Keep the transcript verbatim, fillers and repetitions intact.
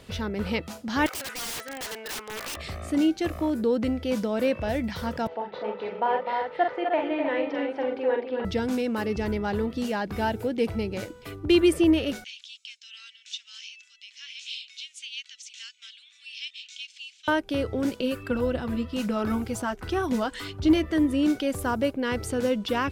शामिल हैं। भारत नरेंद्र मोदी शनिचर को दो दिन के दौरे पर ढाका पहुंचने के बाद सबसे पहले उन्नीस सौ इकहत्तर की जंग में मारे जाने वालों की यादगार को देखने गए। बीबीसी ने एक तहकीक के दौरान उन शवाहिद को देखा है जिनसे ये तफसीलात मालूम हुई है कि फीफा के उन एक करोड़ अमेरिकी डॉलरों के साथ क्या हुआ जिन्हें तंजीम के साबिक नायब सदर जैक